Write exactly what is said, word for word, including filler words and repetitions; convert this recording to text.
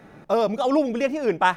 เออมึงเอาลูกมึงไปเรียนที่อื่นไป